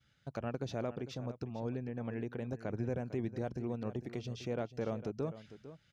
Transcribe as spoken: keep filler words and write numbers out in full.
ಕರ್ನಾಟಕ ಶಾಲಾ ಪರೀಕ್ಷೆ ಮತ್ತು ಮೌಲ್ಯ ನಿರ್ಣಯ ಮಂಡಳಿ ಕಡೆಯಿಂದ ಕರೆದಿದ್ದಾರೆ ಅಂತ ವಿದ್ಯಾರ್ಥಿಗಳು ಒಂದು ನೋಟಿಫಿಕೇಶನ್ ಶೇರ್ ಆಗ್ತಾ ಇರುವಂತದ್ದು.